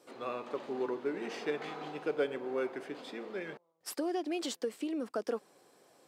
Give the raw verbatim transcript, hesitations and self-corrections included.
На такого рода вещи они никогда не бывают эффективными. Стоит отметить, что фильмы, в которых